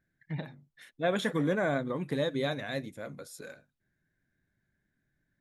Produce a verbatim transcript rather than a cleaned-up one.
لا يا باشا، كلنا بنعوم كلابي يعني عادي، فاهم؟ بس